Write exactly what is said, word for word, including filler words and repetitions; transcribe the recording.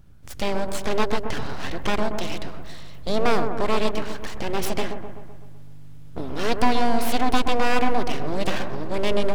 つてをつかなかったは悪かろうけれど、今怒られては型なしだ。お前という後ろ盾があるのでおいら大船に乗